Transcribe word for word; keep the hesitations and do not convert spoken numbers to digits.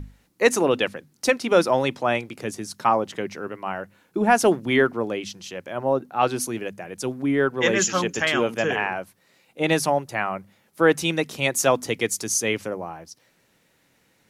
It's a little different. Tim Tebow's only playing because his college coach, Urban Meyer, who has a weird relationship, and we'll, I'll just leave it at that. It's a weird relationship the two of them too. have in his hometown for a team that can't sell tickets to save their lives.